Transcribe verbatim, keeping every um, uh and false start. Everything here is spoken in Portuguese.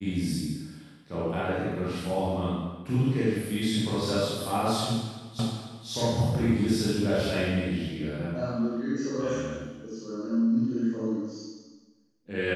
Easy, que é o cara que transforma tudo que é difícil em processo fácil só por preguiça de gastar energia, né? Ah, Bill Gates é o nosso é, professor, eu lembro muito ele falando isso. É,